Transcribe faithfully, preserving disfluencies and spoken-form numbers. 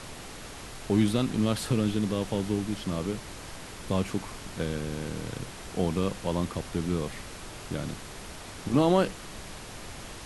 O yüzden üniversite öğrencileri daha fazla olduğu için abi daha çok ee, orada alan kaplayabiliyorlar yani. Bunu ama